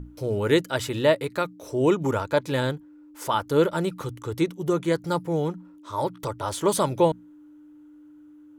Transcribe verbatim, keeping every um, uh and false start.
होंवरेंत आशिल्ल्या एका खोल बुराकांतल्यान फातर आनी खतखतीत उदक येतना पळोवन हांव तटासलों सामकों.